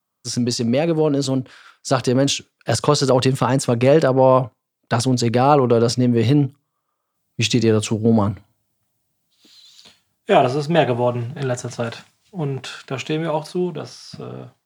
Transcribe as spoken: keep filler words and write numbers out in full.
dass es ein bisschen mehr geworden ist und sagt der Mensch, es kostet auch den Verein zwar Geld, aber das ist uns egal oder das nehmen wir hin. Wie steht ihr dazu, Roman? Ja, das ist mehr geworden in letzter Zeit. Und da stehen wir auch zu, dass äh,